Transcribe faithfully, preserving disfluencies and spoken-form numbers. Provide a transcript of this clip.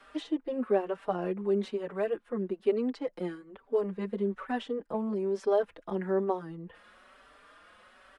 She had been gratified when she had read it from beginning to end. One vivid impression only was left on her mind.